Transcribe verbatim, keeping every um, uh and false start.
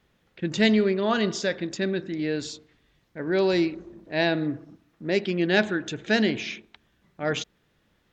Continuing on in Second Timothy is, I really am making an effort to finish our